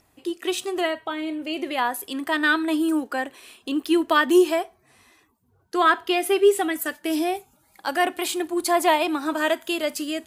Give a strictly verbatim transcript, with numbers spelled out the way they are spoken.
कि कृष्णद्वैपायन वेद व्यास इनका नाम नहीं होकर इनकी उपाधि है। तो आप कैसे भी समझ सकते हैं, अगर प्रश्न पूछा जाए महाभारत के रचयिता